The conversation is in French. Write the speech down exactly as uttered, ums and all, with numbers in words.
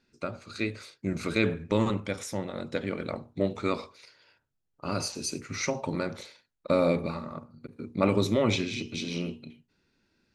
C'est un vrai, une vraie bonne personne à l'intérieur. Il a mon cœur. Ah, c'est c'est touchant quand même. Euh, ben, euh, malheureusement, j'ai j'ai- j'ai-